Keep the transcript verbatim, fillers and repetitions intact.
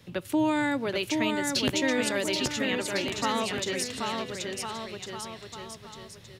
before? Were they trained as teachers, or are they just coming out of grade twelve, which is which is which is